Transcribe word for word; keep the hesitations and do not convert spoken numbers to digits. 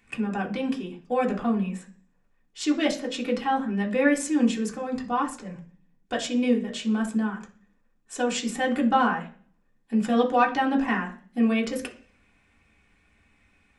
him about Dinky, or the ponies. She wished that she could tell him that very soon she was going to Boston, but she knew that she must not. So she said good-bye, and Philip walked down the path and waved his